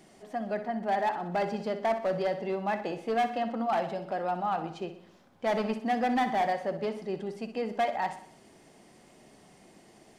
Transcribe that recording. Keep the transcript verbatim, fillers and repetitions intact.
સંગઠન દ્વારા અંબાજી જતા પદયાત્રીઓ માટે સેવા કેમ્પનું આયોજન કરવામાં આવ્યું છે। ત્યારે વિસનગરના ધારાસભ્ય શ્રી ઋષિકેશભાઈ